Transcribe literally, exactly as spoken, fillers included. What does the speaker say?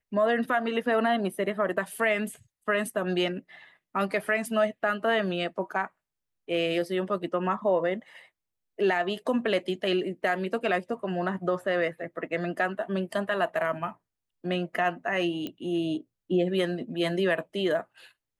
Modern Family fue una de mis series favoritas. Friends, Friends también, aunque Friends no es tanto de mi época, eh, yo soy un poquito más joven. La vi completita y, y te admito que la he visto como unas doce veces porque me encanta, me encanta la trama, me encanta y, y, y es bien, bien divertida.